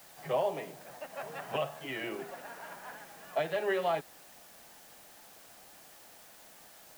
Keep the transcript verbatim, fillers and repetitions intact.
Call me. Fuck you. I then realized